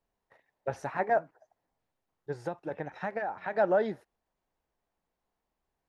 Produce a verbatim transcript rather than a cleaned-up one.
بس حاجه بالظبط، لكن حاجه حاجه لايف.